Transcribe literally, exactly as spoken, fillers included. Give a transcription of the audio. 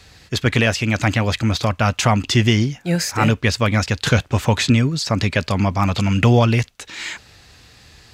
Det spekuleras kring att han kanske kommer starta Trump T V. Han uppges vara ganska trött på Fox News. Han tycker att de har behandlat honom dåligt.